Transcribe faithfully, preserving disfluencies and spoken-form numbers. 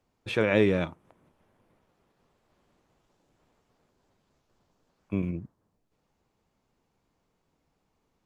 شرعية يعني. امم.